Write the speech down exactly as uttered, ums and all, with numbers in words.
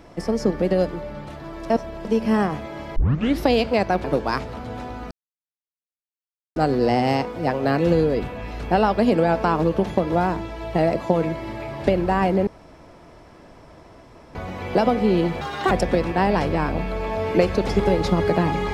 ส้นสูงไปเดินสวัสดีค่ะรีเฟกไงตามถูกปะนั่นแหละอย่างนั้นเลยแล้วเราก็เห็นแววตาของทุกๆคนว่าหลายๆคนเป็นได้นั่นแล้วบางทีอาจจะเป็นได้หลายอย่างในจุดที่ตัวเองชอบก็ได้